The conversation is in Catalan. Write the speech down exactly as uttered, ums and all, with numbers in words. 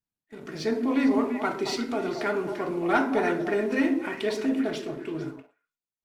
El present polígon participa del cànon formulat per a emprendre aquesta infraestructura.